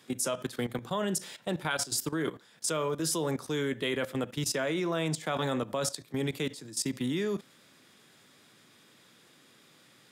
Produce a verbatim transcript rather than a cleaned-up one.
meets up between components and passes through. So this will include data from the P C I E lanes traveling on the bus to communicate to the C P U,